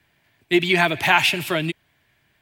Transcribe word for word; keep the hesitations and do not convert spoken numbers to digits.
Maybe you have a passion for a new